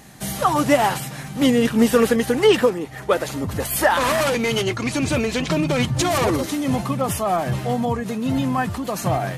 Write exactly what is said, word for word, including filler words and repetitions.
そうです。ミニ肉味噌のせ味噌煮込み、私もください。はい、ミニ肉味噌のせ味噌煮込みと一丁。私にもください。大盛りでににんまえください。